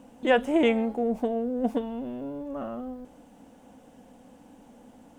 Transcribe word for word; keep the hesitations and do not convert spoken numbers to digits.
อย่าทิ้งกู